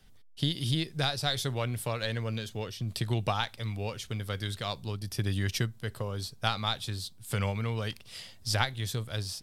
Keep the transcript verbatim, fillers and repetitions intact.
He he. That's actually one for anyone that's watching to go back and watch when the videos get uploaded to the YouTube, because that match is phenomenal. Like, Zach Yusuf is